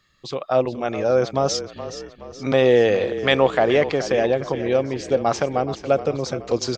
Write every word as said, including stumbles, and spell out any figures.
A la humanidad. Es más, me, me enojaría que se hayan comido a mis demás hermanos plátanos, entonces